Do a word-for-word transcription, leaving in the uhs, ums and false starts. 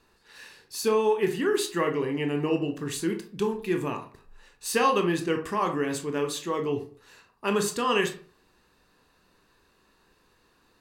So if you're struggling in a noble pursuit, don't give up. Seldom is there progress without struggle. I'm astonished.